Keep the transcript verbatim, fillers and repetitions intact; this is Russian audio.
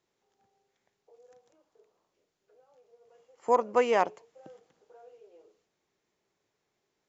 форт боярд